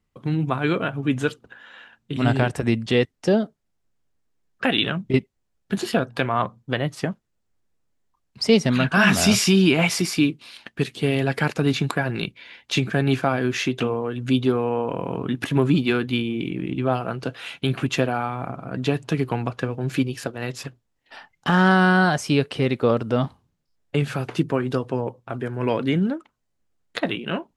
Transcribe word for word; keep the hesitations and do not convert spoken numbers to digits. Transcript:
Un mago, è un wizard. una E... carta di Jet. Carino. e- Penso sia a tema Venezia. Sì, sembra anche a Ah, sì, me. sì, eh, sì, sì, perché la carta dei cinque anni. Cinque anni fa è uscito il video, il primo video di, di Valorant, in cui c'era Jet che combatteva con Phoenix a Venezia. Ah, sì, ok, ricordo. E infatti poi dopo abbiamo Lodin, carino.